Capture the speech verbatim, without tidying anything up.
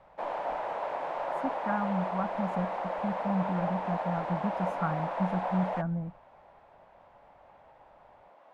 Cette arme doit être confondue avec la gare de Wittelsheim, aujourd'hui fermée.